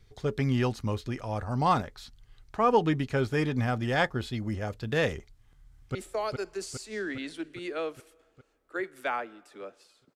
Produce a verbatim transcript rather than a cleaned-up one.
clipping yields mostly odd harmonics, probably because they didn't have the accuracy we have today. We thought that this series would be of great value to us.